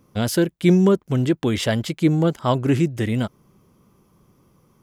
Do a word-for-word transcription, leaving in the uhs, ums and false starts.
हांगासर किंमत म्हणजे पयशांची किंमत हांव गृहीत धरिना.